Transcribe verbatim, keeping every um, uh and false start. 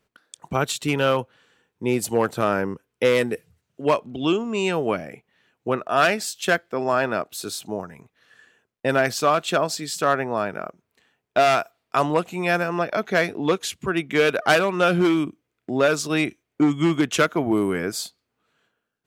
Pochettino needs more time. And what blew me away, when I checked the lineups this morning and I saw Chelsea's starting lineup, uh, I'm looking at it. I'm like, okay, looks pretty good. I don't know who Leslie Uguga-Chukwu is.